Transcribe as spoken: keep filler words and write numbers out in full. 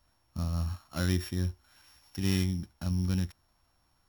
uh, I refill. Today I'm gonna